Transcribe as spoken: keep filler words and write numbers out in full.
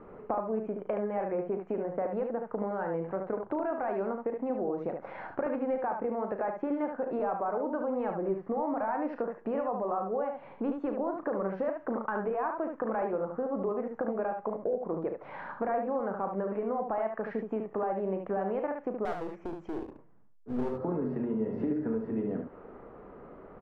Повысить энергоэффективность объектов коммунальной инфраструктуры в районах Верхневолжья. Проведены капремонты котельных и оборудования в Лесном, Рамешках, Спирово, Балагое, Весьегонском, Ржевском, Андреапольском районах и в Удовельском городском округе. В районах обновлено порядка шести с половиной километров тепловых сетей. Городское население, сельское население